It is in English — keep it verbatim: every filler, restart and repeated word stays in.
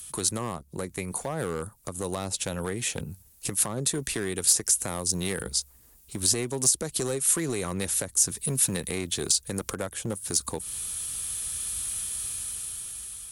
was not, like the Inquirer of the last generation, confined to a period of six thousand years. He was able to speculate freely on the effects of infinite ages in the production of physical